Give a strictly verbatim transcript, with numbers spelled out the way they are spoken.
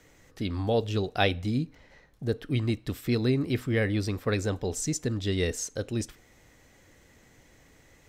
the module I D that we need to fill in if we are using, for example, System dot J S, at least